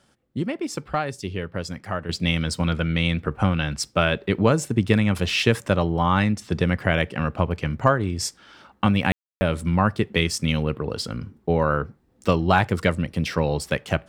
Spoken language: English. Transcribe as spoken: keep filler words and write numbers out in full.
You may be surprised to hear President Carter's name as one of the main proponents, but it was the beginning of a shift that aligned the Democratic and Republican parties on the idea of market-based neoliberalism, or the lack of government controls that kept